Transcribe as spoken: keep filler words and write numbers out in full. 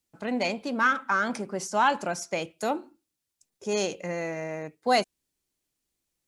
apprendenti, ma ha anche questo altro aspetto che eh, può essere